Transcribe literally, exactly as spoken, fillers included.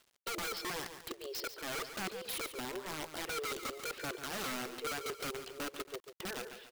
It was not to be supposed that he should know how utterly indifferent I am to everything connected with the turf.